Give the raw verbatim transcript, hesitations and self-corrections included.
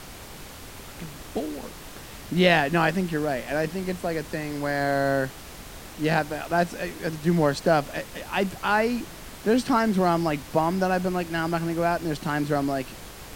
fucking bored. Yeah, no, I think you're right. And I think it's like a thing where you have to, that's, uh, have to do more stuff. I, I, I, there's times where I'm like bummed that I've been like, nah, I'm not going to go out. And there's times where I'm like,